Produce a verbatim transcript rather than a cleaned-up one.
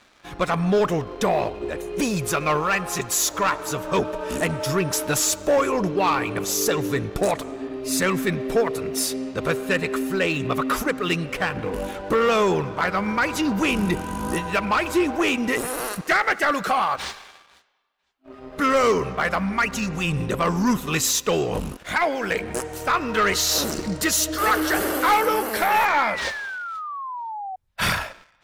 but a mortal dog that feeds on the rancid scraps of hope and drinks the spoiled wine of self-importance. Self-importance, the pathetic flame of a crippling candle, blown by the mighty wind, the mighty wind, damn it, Alucard! Blown by the mighty wind of a ruthless storm, howling, thunderous destruction, Alucard!